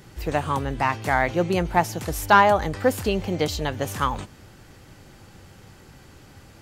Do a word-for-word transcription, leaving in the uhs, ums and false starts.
through the home and backyard. You'll be impressed with the style and pristine condition of this home.